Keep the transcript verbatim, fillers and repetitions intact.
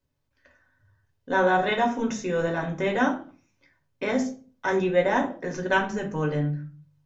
La darrera funció de l'antera és alliberar els grans de pol·len.